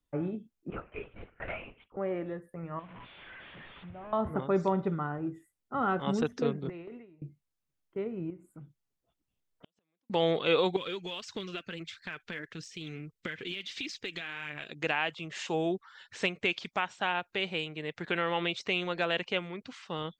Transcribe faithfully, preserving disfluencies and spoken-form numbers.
Aí eu fiquei de frente com ele, assim, ó. Nossa, foi Nossa, bom demais. Ah, as nossa, é músicas tudo. dele, que isso. Bom, eu, eu, go- eu gosto quando dá pra gente ficar perto, assim, perto. E é difícil pegar grade em show sem ter que passar perrengue, né? Porque normalmente tem uma galera que é muito fã.